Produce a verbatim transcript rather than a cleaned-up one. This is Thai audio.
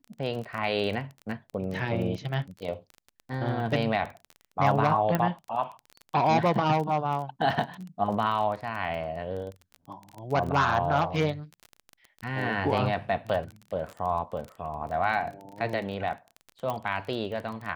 เพลงไทยนะนะคุณไทคุยณใช่ไหมคุณเจลเอเอออเพเป็นลงแบบแนวร็อเบากได้ไหมป๊อปป๊อปอ๋อๆเบาๆเบาเบาๆใช่เออๆอ๋อหวานหเบวาานๆเนาะเพลงๆอ่าโอ้กลัเพวลงแบบแบบเปิดเปิดคลอเปิดคลอแต่ว่าอ๋ถ้าจะอมีแบบช่วงปาร์ตี้ก็ต้องถ